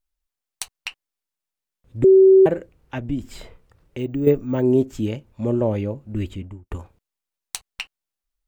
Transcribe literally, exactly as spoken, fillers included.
Dwe mar abich e dwe mang'ichie moloyo dweche duto.